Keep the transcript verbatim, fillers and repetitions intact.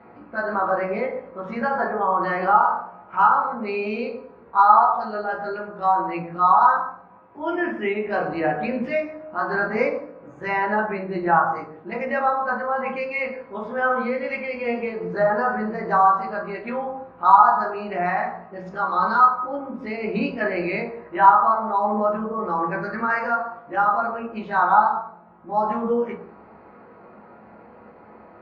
तर्जुमा करेंगे तो सीधा तर्जुमा हो जाएगा, हमने आप सल्लल्लाहु अलैहि वसल्लम का निकाह उनसे कर दिया। किनसे? हजरत ज़ैनब बिन्त जहश से। लेकिन जब हम तर्जुमा लिखेंगे उसमें हम ये नहीं लिखेंगे कि ज़ैनब बिन्त जहश से कर दिया। क्यों? हाँ ज़मीर है, इसका माना उनसे ही करेंगे। यहाँ पर नाउन मौजूद हो, नाउन का तर्जुमा आएगा। यहाँ पर कोई इशारा मौजूद हो,